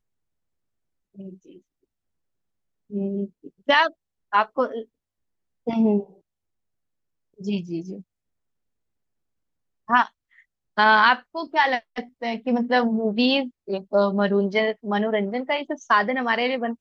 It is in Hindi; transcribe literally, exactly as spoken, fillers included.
जी। हम्म, क्या आपको? हम्म, जी जी जी। हाँ। अ, आपको क्या लगता है कि मतलब मूवीज एक अ, मनोरंजन मनोरंजन का एक साधन हमारे लिए बन